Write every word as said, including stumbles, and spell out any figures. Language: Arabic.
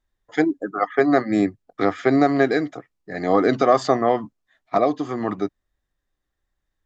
فين اتغفلنا منين؟ اتغفلنا من الانتر. يعني هو الانتر اصلا هو حلاوته في المرتد.